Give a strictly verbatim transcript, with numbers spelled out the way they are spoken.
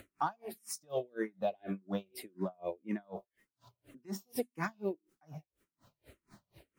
I'm still worried that I'm way too low. You know, this is a guy who I,